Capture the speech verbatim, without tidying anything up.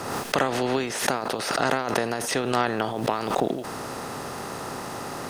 правовий статус Ради Національного банку України.